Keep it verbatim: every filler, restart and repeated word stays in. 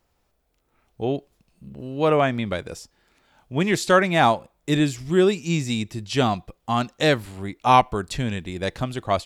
Well, what do I mean by this? When you're starting out, it is really easy to jump on every opportunity that comes across